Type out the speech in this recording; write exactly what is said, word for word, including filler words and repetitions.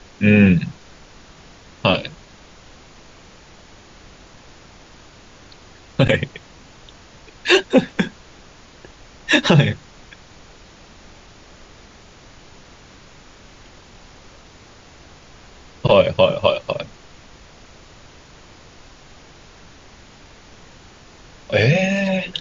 うん。はい。はい。はい。はい。はい。はい。はい。ええ